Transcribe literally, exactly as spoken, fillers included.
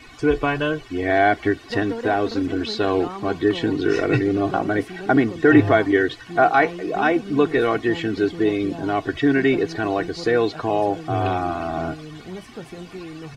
to it by now? Yeah, after ten thousand or so auditions, or I don't even know how many. I mean, thirty-five yeah. years. Uh, I I look at auditions as being an opportunity. It's kind of like a sales call. Uh,